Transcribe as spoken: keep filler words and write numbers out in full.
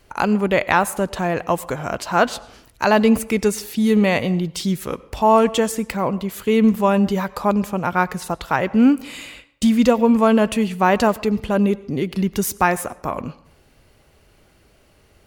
an, wo der erste Teil aufgehört hat. Allerdings geht es viel mehr in die Tiefe. Paul, Jessica und die Fremen wollen die Hakonnen von Arrakis vertreiben. Die wiederum wollen natürlich weiter auf dem Planeten ihr geliebtes Spice abbauen.